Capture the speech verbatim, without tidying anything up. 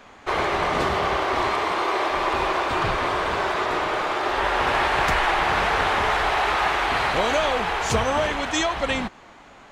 Oh no, Summer Rae with the opening.